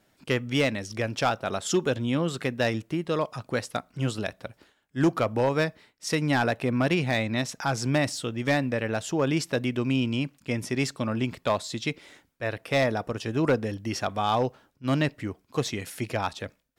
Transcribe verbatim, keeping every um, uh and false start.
che viene sganciata la super news che dà il titolo a questa newsletter. Luca Bove segnala che Marie Haynes ha smesso di vendere la sua lista di domini che inseriscono link tossici perché la procedura del disavow non è più così efficace.